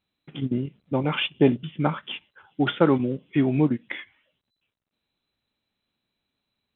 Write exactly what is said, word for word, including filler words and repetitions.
Guinée, dans l'archipel Bismarck, aux Salomon et aux Moluques.